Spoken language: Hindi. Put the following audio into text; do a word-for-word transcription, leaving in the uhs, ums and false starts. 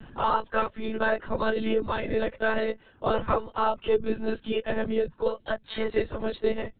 आपका फीडबैक हमारे लिए मायने रखता है और हम आपके बिजनेस की अहमियत को अच्छे से समझते हैं।